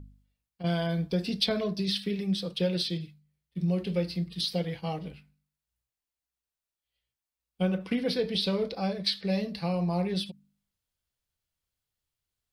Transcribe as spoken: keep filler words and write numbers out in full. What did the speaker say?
and that he channeled these feelings of jealousy to motivate him to study harder. In a previous episode, I explained how Marius